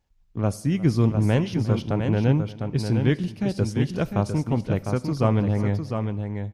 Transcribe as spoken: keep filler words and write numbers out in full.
Was Sie gesunden Menschenverstand nennen, ist in Wirklichkeit das Nichterfassen komplexer Zusammenhänge.